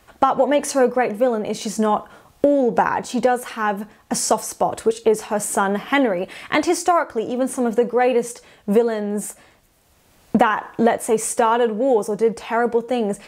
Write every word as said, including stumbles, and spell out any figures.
But what makes her a great villain is she's not all bad. She does have a soft spot, which is her son Henry. And historically, even some of the greatest villains that, let's say, started wars or did terrible things,